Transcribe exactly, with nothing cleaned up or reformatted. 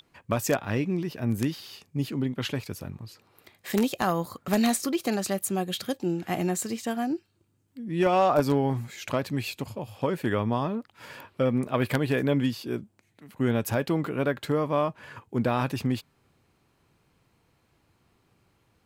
Was ja eigentlich an sich nicht unbedingt was Schlechtes sein muss. Finde ich auch. Wann hast du dich denn das letzte Mal gestritten? Erinnerst du dich daran? Ja, also ich streite mich doch auch häufiger mal. Ähm, aber ich kann mich erinnern, wie ich äh, früher in der Zeitung Redakteur war. Und da hatte ich mich